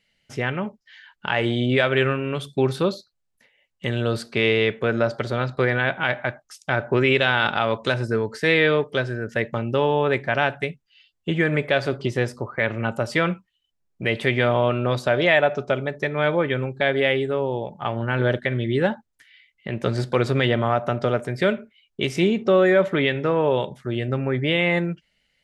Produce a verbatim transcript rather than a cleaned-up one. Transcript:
anciano, ahí abrieron unos cursos en los que pues las personas podían a- a- a- acudir a, a clases de boxeo, clases de taekwondo, de karate, y yo en mi caso quise escoger natación. De hecho, yo no sabía, era totalmente nuevo, yo nunca había ido a una alberca en mi vida, entonces por eso me llamaba tanto la atención. Y sí, todo iba fluyendo, fluyendo muy bien.